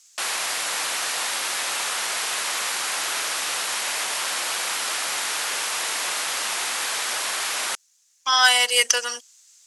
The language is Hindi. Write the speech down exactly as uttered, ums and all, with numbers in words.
हाँ यार, ये तो तुम